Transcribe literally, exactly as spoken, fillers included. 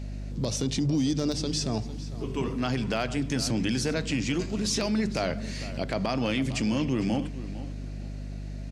bastante imbuída nessa missão. Doutor, na realidade a intenção deles era atingir o policial militar. Acabaram aí vitimando o irmão